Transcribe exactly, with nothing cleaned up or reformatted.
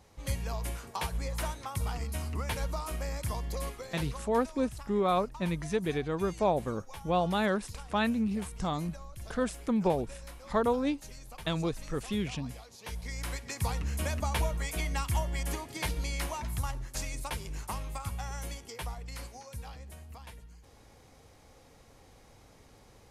And he forthwith drew out and exhibited a revolver, while Meyerst, finding his tongue, cursed them both, heartily and with profusion.